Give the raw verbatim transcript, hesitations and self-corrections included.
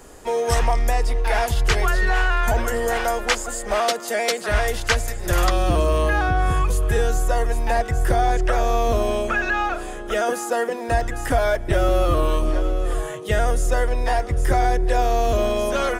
When my magic got stretchy, homie run up with some small change, I ain't stressing, no. I'm still serving at the car door. Yeah, I'm serving at the car door. Yeah, I'm serving at the car door.